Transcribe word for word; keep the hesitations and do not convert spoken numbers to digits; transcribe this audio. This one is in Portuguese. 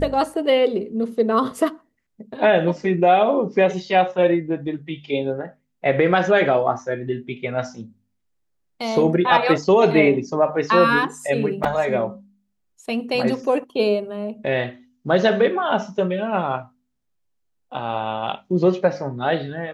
Você gosta dele no final, sabe? É, no final, eu fui assistir a série de- dele pequeno, né? É bem mais legal a série dele pequeno assim. É. Sobre a Ah, eu. pessoa dele, É. sobre a pessoa Ah, dele, é muito sim, mais legal. sim. Você entende o Mas, porquê, né? é. Mas é bem massa também a, a, os outros personagens, né?